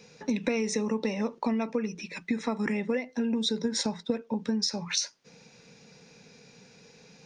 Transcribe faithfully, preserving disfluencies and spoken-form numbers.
Il paese europeo con la politica più favorevole all'uso del software open source.